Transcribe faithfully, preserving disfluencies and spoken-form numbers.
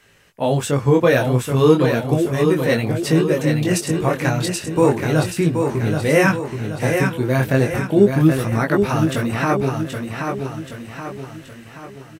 Og så håber jeg, at du har fået nogle gode anbefalinger til, hvad din næste podcast, bog eller film kunne være. Her fik du i hvert fald et par gode bud fra makkerparret Johnny Harbo.